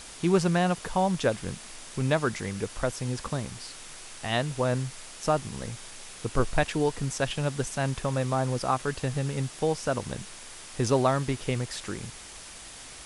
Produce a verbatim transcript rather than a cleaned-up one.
He was a man of calm judgment who never dreamed of pressing his claims, and when, suddenly, the perpetual concession of the San Tome mine was offered to him in full settlement, his alarm became extreme.